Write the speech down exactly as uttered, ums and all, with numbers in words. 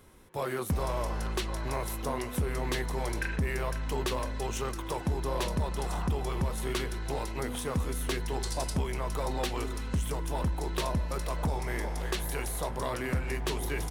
Поезда на станцию Миконь, и оттуда уже кто куда. Подухту вывозили плотных всех из свету, от буйноголовых ждет Воркута. Это коми, здесь собрали элиту, здесь